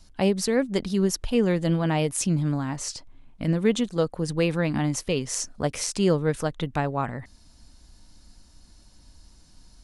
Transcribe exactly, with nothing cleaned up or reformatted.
I observed that he was paler than when I had seen him last, and the rigid look was wavering on his face, like steel reflected by water.